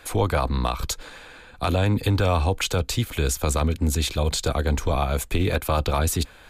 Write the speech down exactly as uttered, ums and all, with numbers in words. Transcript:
Vorgaben macht. Allein in der Hauptstadt Tiflis versammelten sich laut der Agentur A F P etwa dreißig